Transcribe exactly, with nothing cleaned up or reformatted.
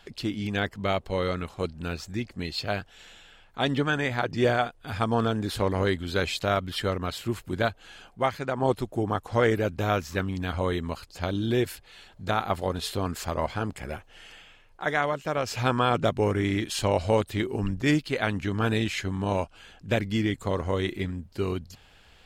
که اینک به پایان خود نزدیک میشه، انجمن هدیه همانند سالهای گذشته بسیار مصروف بوده و خدمات و کمک های را در زمینه های مختلف در افغانستان فراهم کرده. اگر اولتر از همه درباره ساحات عمده که انجمن شما درگیر کارهای امداد